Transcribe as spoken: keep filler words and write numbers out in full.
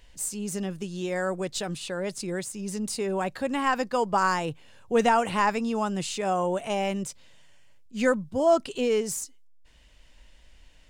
season of the year, which I'm sure it's your season too. I couldn't have it go by without having you on the show. And your book is